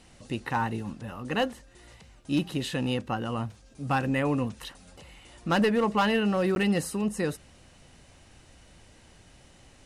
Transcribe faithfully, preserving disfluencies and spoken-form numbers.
Pikarijum Beograd i kiša nije padala, bar ne unutra. Mada je bilo planirano jurenje sunca i